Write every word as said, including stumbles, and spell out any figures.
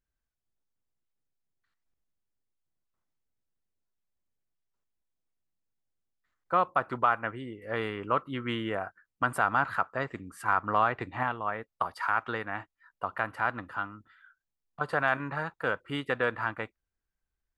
ก็ปัจจุบันนะพี่ไอ้รถอีวีอ่ะมันสามารถขับได้ถึงสามร้อยถึงห้าร้อยต่อชาร์จเลยนะต่อการชาร์จหนึ่งครั้งเพราะฉะนั้นถ้าเกิดพี่จะเดินทางไกล